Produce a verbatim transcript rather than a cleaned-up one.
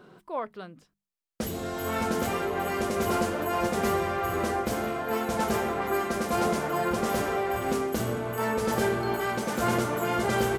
Cortland.